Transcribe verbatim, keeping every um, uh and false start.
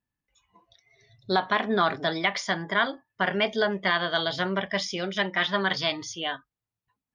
La part nord del llac Central permet l'entrada de les embarcacions en cas d'emergència.